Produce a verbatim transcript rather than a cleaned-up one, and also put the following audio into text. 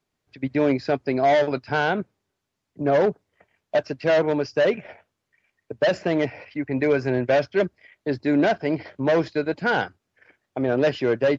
to be doing something all the time. No, that's a terrible mistake. The best thing you can do as an investor is do nothing most of the time. I mean, unless you're a day